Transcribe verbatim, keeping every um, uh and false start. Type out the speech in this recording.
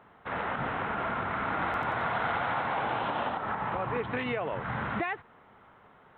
Well, there's three yellow. That's